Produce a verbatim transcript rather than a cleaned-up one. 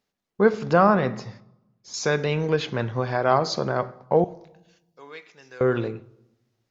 "We've done it," said the Englishman, who had also now awakened early.